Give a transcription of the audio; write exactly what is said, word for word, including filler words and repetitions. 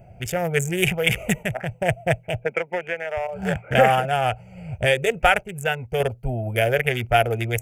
Diciamo così, poi Sei troppo generoso. No, no, ehm, del Partizan Tortuga, perché vi parlo di ques